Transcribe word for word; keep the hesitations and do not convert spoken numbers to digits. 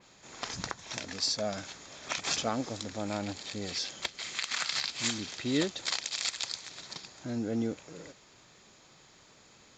Now this uh, trunk of the banana tree is really peeled, and when you